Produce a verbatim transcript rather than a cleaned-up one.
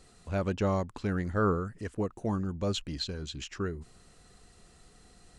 will have a job clearing her if what Coroner Busby says is true.